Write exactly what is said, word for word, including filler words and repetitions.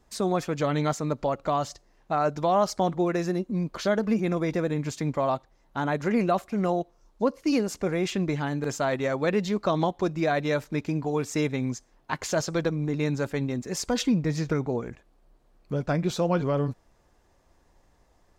so much for joining us on the podcast. Uh, Dwara Smartboard is an incredibly innovative and interesting product, and I'd really love to know what's the inspiration behind this idea. Where did you come up with the idea of making gold savings accessible to millions of Indians, especially digital gold? Well, thank you so much, Varun.